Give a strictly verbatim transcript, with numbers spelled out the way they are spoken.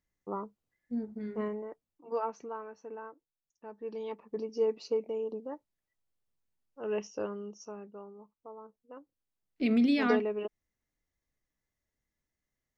falan. Hı hı. Yani bu asla mesela Gabriel'in yapabileceği bir şey değildi. Restoranın sahibi olmak falan filan. Emily O da yardım öyle bir